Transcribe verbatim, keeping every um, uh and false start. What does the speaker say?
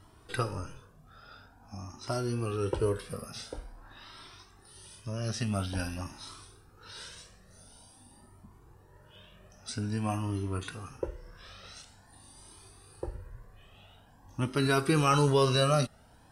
हाँ सारी उम्र चोट पे बस ऐसे मर जाएगा। सिंधी माण्हू भी बैठा मैं पंजाबी माण्हू बोलते हैं ना